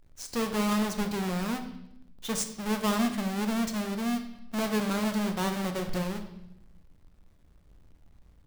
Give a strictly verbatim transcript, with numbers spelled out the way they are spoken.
Still go on as we do now? Just live on from meeting to meeting, never minding about another day?